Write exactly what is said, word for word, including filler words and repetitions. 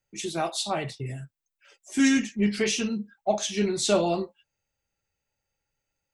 which is outside here. Food, nutrition, oxygen, and so on